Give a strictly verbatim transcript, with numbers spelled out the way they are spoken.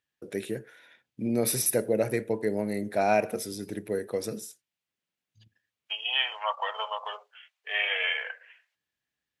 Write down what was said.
estrategia. No sé si te acuerdas de Pokémon en cartas o ese tipo de cosas. Sí, me acuerdo, me acuerdo. Eh,